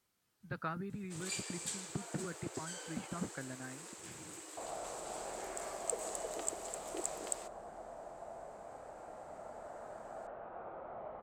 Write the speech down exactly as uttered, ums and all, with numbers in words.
The Kaveri River splits into two at a point west of Kallanai.